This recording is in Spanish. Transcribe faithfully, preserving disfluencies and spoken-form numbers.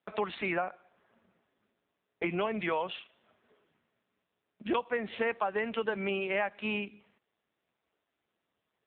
torcida y no en Dios, yo pensé para dentro de mí, he aquí,